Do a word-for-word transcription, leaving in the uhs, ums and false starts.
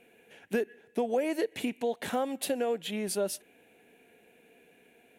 that the way that people come to know Jesus